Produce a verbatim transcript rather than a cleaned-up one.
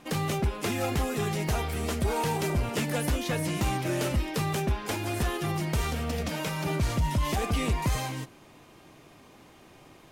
Iyo moyo nikapindwa ikazusha zide. Check it.